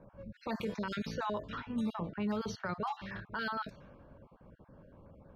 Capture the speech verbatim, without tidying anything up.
fucking time. So I know, I know the struggle. Uh,